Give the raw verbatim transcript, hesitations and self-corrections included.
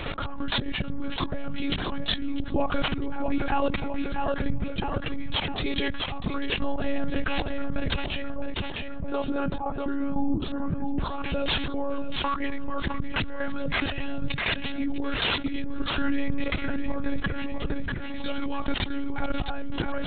The conversation with Graham, he's going to walk us through how he's allocating, allocating, allocating strategic, operational, and economic. He'll then talk through the process for creating marketing experiments, and he works in recruiting and marketing. He's going to walk us through how to find